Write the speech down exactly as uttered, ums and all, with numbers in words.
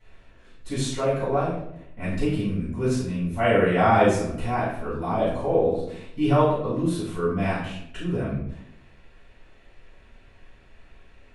To strike a light, and taking the glistening fiery eyes of the cat for live coals, he held a lucifer match to them,